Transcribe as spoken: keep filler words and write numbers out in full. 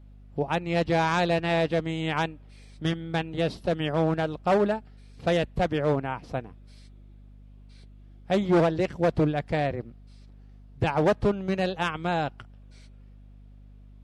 وأن يجعلنا جميعا ممن يستمعون القول فيتبعون أحسنه. أيها الإخوة الأكارم، دعوة من الأعماق